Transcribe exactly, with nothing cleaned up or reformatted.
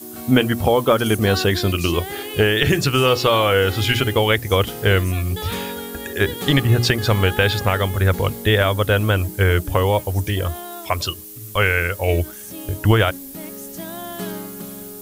Men vi prøver at gøre det lidt mere sexet, end det lyder. Øh, indtil videre, så, øh, så synes jeg, det går rigtig godt. Øhm, øh, en af de her ting, som Dasha snakker om på det her bånd, det er, hvordan man øh, prøver at vurdere fremtiden. Øh, og du og jeg